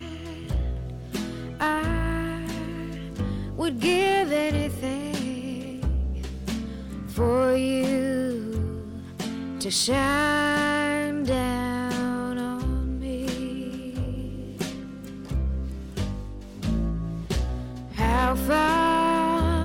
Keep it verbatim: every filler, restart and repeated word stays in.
I would give anything for you to shine down on me. How far